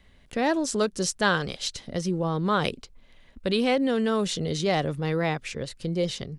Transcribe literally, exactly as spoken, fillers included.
Traddles looked astonished, as he well might, but he had no notion as yet of my rapturous condition.